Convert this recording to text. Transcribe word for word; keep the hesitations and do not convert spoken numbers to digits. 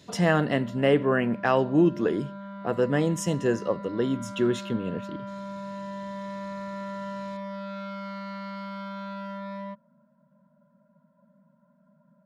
Town and neighbouring Alwoodley are the main centres of the Leeds Jewish community.